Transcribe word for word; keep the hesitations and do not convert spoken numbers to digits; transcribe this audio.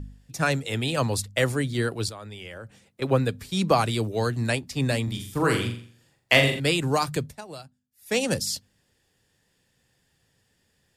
Time Emmy almost every year it was on the air. It won the Peabody Award in nineteen ninety-three, and it made rockapella famous.